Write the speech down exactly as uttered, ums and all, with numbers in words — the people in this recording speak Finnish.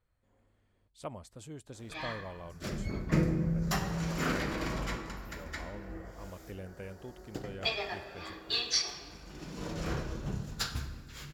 Samasta syystä siis taivaalla on myös, joka on ammattilentäjän tutkinto ja yhteisö.